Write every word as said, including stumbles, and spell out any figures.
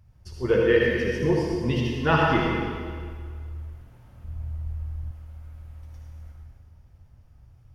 oder der Effizientismus nicht nachgeben.